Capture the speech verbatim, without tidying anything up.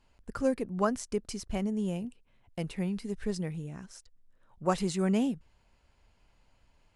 The clerk at once dipped his pen in the ink, and turning to the prisoner he asked, "What is your name?"